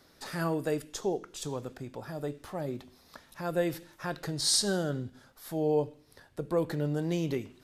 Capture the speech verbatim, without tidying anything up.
how they've talked to other people, how they prayed, how they've had concern for the broken and the needy.